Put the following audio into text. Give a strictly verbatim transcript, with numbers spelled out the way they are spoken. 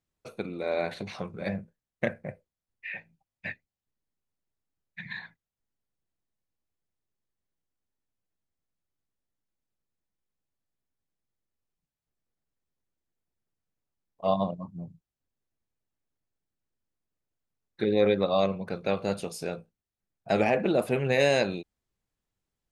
في ال- في الحمام. اه آه. كده رضا، اه المكتبة بتاعت شخصيات. انا بحب الافلام اللي هي